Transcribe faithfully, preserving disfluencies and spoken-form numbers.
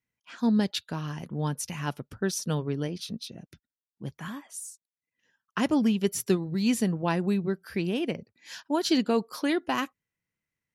how much God wants to have a personal relationship with us. I believe it's the reason why we were created. I want you to go clear back